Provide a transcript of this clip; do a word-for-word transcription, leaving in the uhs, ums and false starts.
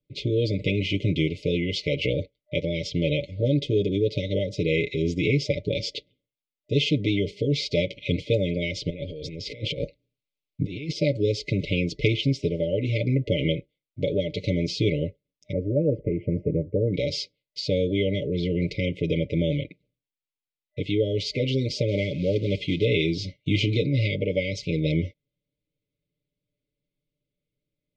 tools and things you can do to fill your schedule at the last minute, one tool that we will talk about today is the ASAP list. This should be your first step in filling last-minute holes in the schedule. The ASAP list contains patients that have already had an appointment but want to come in sooner, as well as patients that have burned us, so we are not reserving time for them at the moment. If you are scheduling someone out more than a few days, you should get in the habit of asking them